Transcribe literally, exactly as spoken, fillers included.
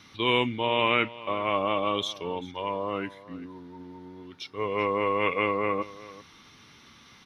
the my past or my future.